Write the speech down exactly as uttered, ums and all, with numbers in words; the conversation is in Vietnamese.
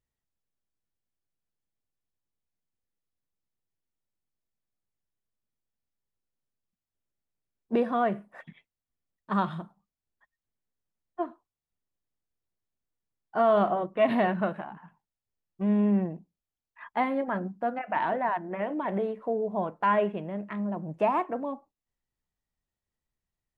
Bia hơi. Ờ. Ờ, ok. Ừm. Ê, nhưng mà tôi nghe bảo là nếu mà đi khu Hồ Tây thì nên ăn lòng chát đúng không?